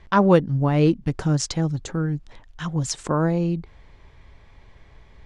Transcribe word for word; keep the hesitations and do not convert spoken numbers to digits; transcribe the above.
I wouldn't wait because, tell the truth, I was afraid.